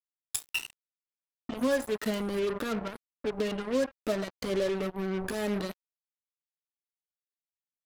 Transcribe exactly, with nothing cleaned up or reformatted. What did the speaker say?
Muhoozi Kainerugaba obedo wot pa latelo lobo Uganda